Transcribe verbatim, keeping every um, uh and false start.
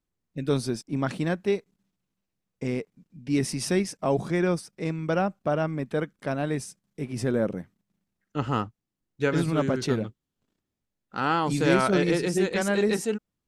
Entonces, imagínate eh, dieciséis agujeros hembra para meter canales X L R. Ajá, ya me Eso es una estoy pachera. ubicando. Ah, o Y de sea, esos e- e- ese, dieciséis ese- canales, es el